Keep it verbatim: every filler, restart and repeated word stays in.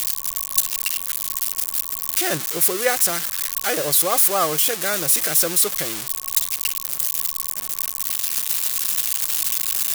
Ken Oforiata ayɛ ɔsoafo a ɔhwɛ Ghana sikasɛm so pɛn.